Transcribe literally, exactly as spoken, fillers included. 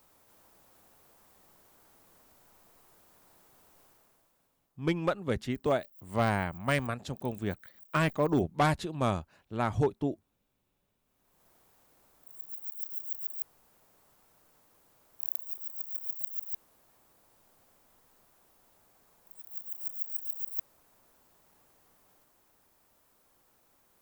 Minh mẫn về trí tuệ và may mắn trong công việc. Ai có đủ ba chữ M là hội tụ.